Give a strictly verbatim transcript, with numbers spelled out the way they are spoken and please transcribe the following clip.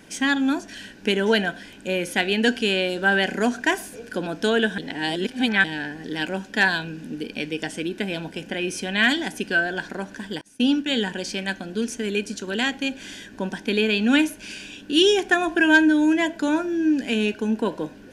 Pero bueno, eh, sabiendo que va a haber roscas, como todos los... La, la, la rosca de, de Caseritas, digamos que es tradicional, así que va a haber las roscas, las simples, las rellenas con dulce de leche y chocolate, con pastelera y nuez. Y estamos probando una con, eh, con coco.